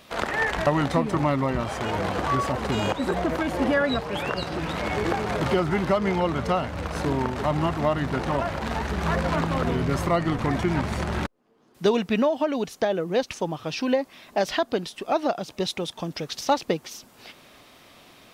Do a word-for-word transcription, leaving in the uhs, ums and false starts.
I will talk to my lawyers uh, this afternoon. Is this the first hearing of this case? It has been coming all the time, so I'm not worried at all. Uh, the struggle continues. There will be no Hollywood-style arrest for Magashule, as happens to other asbestos contract suspects.